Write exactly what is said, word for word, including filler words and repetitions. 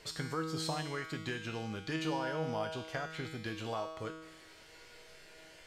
This converts the sine wave to digital, and the digital I O module captures the digital output